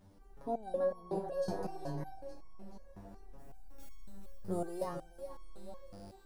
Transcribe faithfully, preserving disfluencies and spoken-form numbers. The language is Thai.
พรุ่งนี้มันเป็นเรื่องที่ฉันเองนะรู้หรือยัง